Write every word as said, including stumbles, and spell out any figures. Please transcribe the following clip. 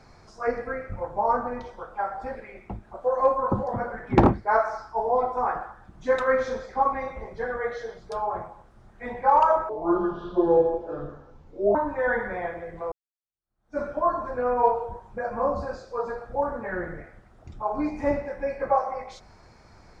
slavery or bondage or captivity for over four hundred years. That's a long time. Generations coming and generations going. And God raised up an ordinary man named Moses. It's important to know that Moses was an ordinary man. Uh, we tend to think about the